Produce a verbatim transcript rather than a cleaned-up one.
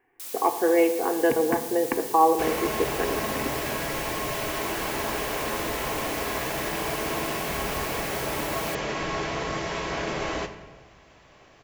to operate under the Westminster parliamentary system.